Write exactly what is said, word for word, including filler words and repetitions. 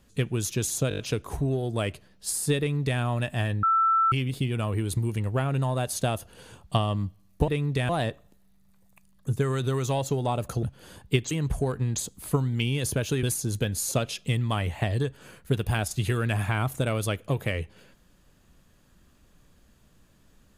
it was just such a cool, like, sitting down and he, he you know, he was moving around and all that stuff. Um, sitting down, but there were, there was also a lot of, it's important for me, especially this has been such in my head for the past year and a half that I was like, okay,